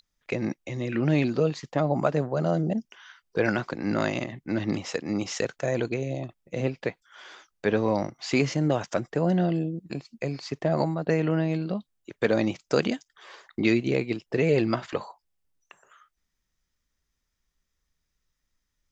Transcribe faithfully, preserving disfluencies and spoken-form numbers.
que en, en el uno y el dos el sistema de combate es bueno también, pero no es, no es, no es ni, cer- ni cerca de lo que es el tres. Pero sigue siendo bastante bueno el, el- el sistema de combate del uno y el dos, y- pero en historia yo diría que el tres es el más flojo.